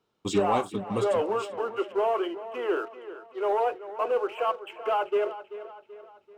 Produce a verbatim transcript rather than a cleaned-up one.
Was your yeah, wife with mustard? No, we're, we're defrauding deer. You know what? I'll never shop at your goddamn